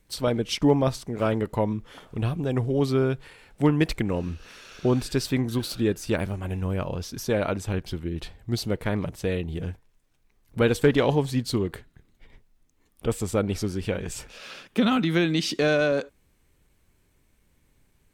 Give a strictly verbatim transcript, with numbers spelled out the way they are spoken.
zwei mit Sturmmasken reingekommen und haben deine Hose wohl mitgenommen. Und deswegen suchst du dir jetzt hier einfach mal eine neue aus. Ist ja alles halb so wild. Müssen wir keinem erzählen hier. Weil das fällt ja auch auf sie zurück. Dass das dann nicht so sicher ist. Genau, die will nicht, äh,